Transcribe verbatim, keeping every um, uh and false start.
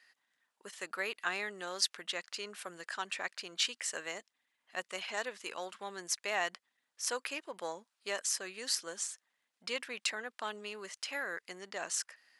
with the great iron nose projecting from the contracting cheeks of it, at the head of the old woman's bed, so capable, yet so useless, did return upon me with terror in the dusk.